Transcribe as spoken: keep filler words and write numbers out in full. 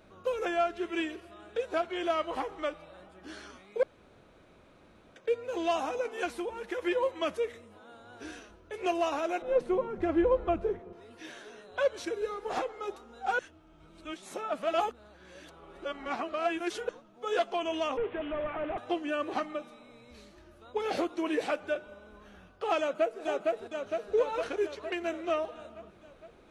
قال يا جبريل اذهب إلى محمد إن الله لن يسوءك في أمتك، إن الله لن يسوءك في أمتك، أبشر يا محمد. فلا لما حماي فيقول الله جل وعلا قم يا محمد، ويحد لي حدا، قال تثنى تثنى تثنى وأخرج من النار.